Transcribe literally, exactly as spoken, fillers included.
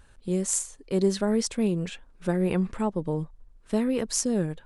Yes, it is very strange, very improbable, very absurd.